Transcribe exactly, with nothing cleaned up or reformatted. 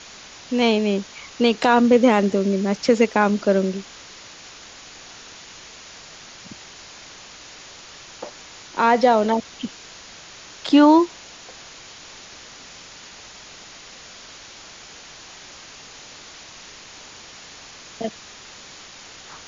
नहीं नहीं नहीं, काम पे ध्यान दूंगी, मैं अच्छे से काम करूंगी। आ जाओ ना। क्यों?